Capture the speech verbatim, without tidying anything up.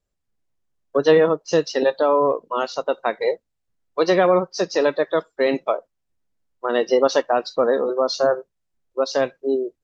ওই জায়গায় হচ্ছে ছেলেটাও মার সাথে থাকে। ওই জায়গায় আবার হচ্ছে ছেলেটা একটা ফ্রেন্ড হয়, মানে যে বাসায় কাজ করে ওই বাসার বাসায় আর কি